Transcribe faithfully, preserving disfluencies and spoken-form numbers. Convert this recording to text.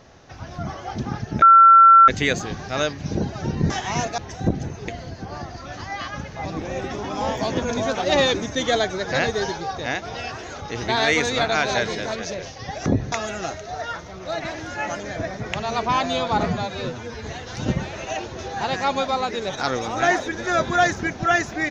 ঠিক আছে তাহলে